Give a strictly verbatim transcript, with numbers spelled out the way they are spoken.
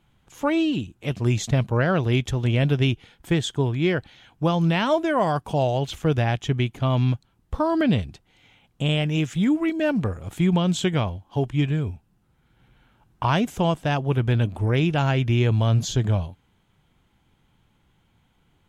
free, at least temporarily, till the end of the fiscal year. Well, now there are calls for that to become permanent. And if you remember a few months ago, hope you do, I thought that would have been a great idea months ago.